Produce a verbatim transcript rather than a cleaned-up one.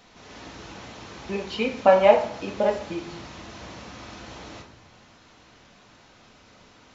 Включи понять и простить.